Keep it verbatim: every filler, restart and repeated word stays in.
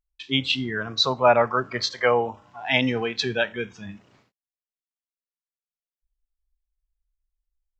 each year. And I'm so glad our group gets to go annually to that good thing.